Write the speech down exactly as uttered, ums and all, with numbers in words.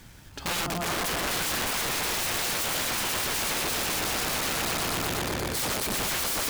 Tom.